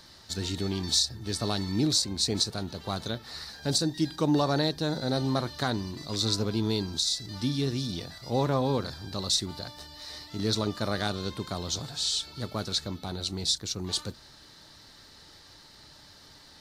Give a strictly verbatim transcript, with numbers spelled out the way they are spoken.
de gironins des de l'any mil cinc-cents setanta-quatre han sentit com la Beneta ha anat marcant els esdeveniments dia a dia, hora a hora de la ciutat. Ella és l'encarregada de tocar les hores. Hi ha quatre campanes més que són més petites.